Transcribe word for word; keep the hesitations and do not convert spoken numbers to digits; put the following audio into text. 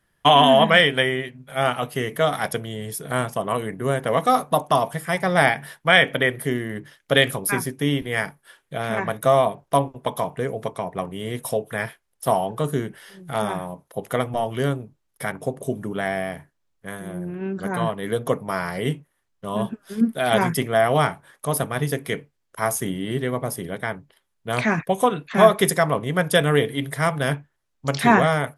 อ๋ออ๋อไม่ในอ่าโอเคก็อาจจะมีอ่าสอนออื่นด้วยแต่ว่าก็ตอบตอบคล้ายๆกันแหละไม่ประเด็นคือประเด็นของ Sin ค่ะ City เนี่ยอ่ามันค่ะก็ต้องประกอบด้วยองค์ประกอบเหล่านี้ครบนะสองก็คืออ่าค่ะผมกำลังมองเรื่องการควบคุมดูแลอ่าอืมค่ะแล้วก็ในเรื่องกฎหมายเนาะอือหืออ่าค่ะจริงๆแล้วอ่ะก็สามารถที่จะเก็บภาษีเรียกว่าภาษีแล้วกันนะค่ะเพราะก็เพค่ะราะกิจกรรมเหล่านี้มัน generate income นะมันถือว่าค่ะ